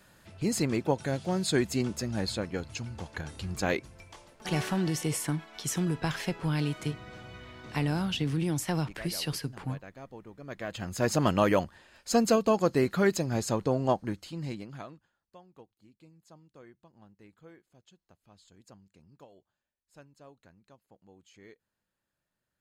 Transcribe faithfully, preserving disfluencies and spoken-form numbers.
顯示美國嘅關稅戰正係削弱中國嘅經濟。La forme de ses seins, qui semble parfait pour allaiter. Alors, j'ai voulu en savoir plus sur ce point. 為大家報道今日嘅詳細新聞內容。新州多個地區正係受到惡劣天氣影響，當局已經針對北岸地區發出突發水浸警告。新州緊急服務處